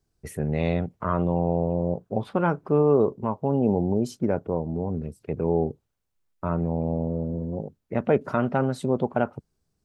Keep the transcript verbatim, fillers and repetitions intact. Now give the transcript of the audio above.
ですね。あの、おそらく、まあ本人も無意識だとは思うんですけど、あの、やっぱり簡単な仕事から